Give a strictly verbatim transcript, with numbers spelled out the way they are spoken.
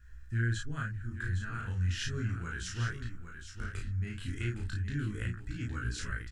There is one who can not only show you what is right, but can make you able to do and be what is right.